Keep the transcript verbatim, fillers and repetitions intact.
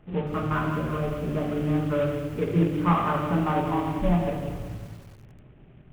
Well, from my generation that remember it being taught by somebody on campus.